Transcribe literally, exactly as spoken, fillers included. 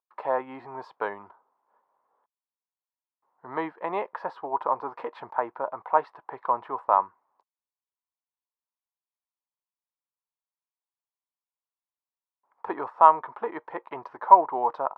Care using the spoon. Remove any excess water onto the kitchen paper and place the pick onto your thumb. Put your thumb completely pick into the cold water